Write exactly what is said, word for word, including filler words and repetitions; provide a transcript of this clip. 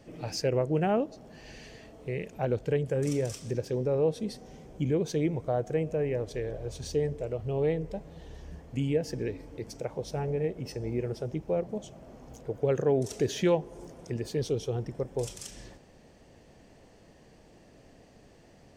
a ser vacunados eh, a los treinta días de la segunda dosis, y luego seguimos cada treinta días, o sea, a los sesenta, a los noventa días se les extrajo sangre y se midieron los anticuerpos, lo cual robusteció el descenso de esos anticuerpos